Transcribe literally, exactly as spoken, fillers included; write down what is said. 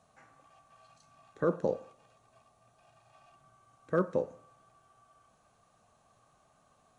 purple, purple.